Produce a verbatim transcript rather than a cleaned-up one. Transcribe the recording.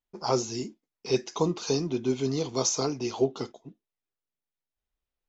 Ase est contraint de devenir vassal des Rokkaku.